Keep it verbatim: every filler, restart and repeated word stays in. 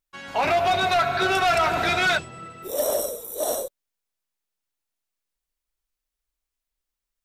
Arabanın hakkını ver, hakkını!